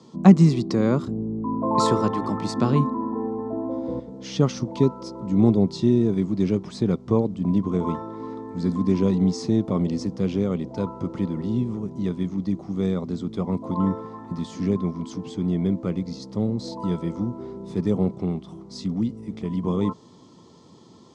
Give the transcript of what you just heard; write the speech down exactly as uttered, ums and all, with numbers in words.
à dix-huit heures sur Radio Campus Paris. Chère chouquette du monde entier, avez-vous déjà poussé la porte d'une librairie ? Vous êtes-vous déjà immiscé parmi les étagères et les tables peuplées de livres ? Y avez-vous découvert des auteurs inconnus et des sujets dont vous ne soupçonniez même pas l'existence ? Y avez-vous fait des rencontres ? Si oui, et que la librairie